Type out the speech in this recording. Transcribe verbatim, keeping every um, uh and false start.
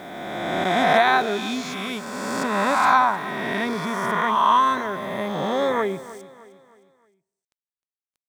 gather each week. Thank you, Jesus, to bring honor and glory